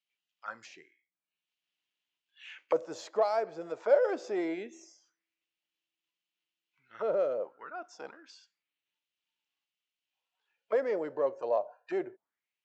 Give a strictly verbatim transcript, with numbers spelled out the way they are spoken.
I'm she. But the scribes and the Pharisees, we're not sinners. What do you mean we broke the law? Dude,